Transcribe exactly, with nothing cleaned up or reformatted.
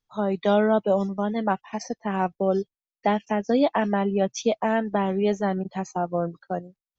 پایدار را به عنوان مبحث تحول در فضای عملیاتی امن بر روی زمین تصور می‌کنیم.